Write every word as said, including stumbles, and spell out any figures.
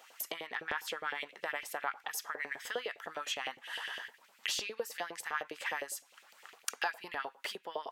in a mastermind that I set up as part of an affiliate promotion. She was feeling sad because of, you know, people